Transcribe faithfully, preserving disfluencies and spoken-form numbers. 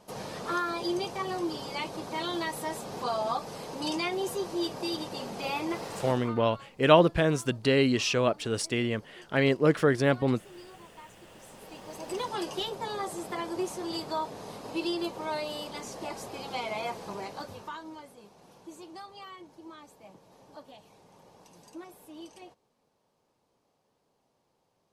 Ah, ini kalau mira kita lo nasa spok, mina nisi hiti hiti then. Performing well. It all depends the day you show up to the stadium. I mean, look for example. Okay.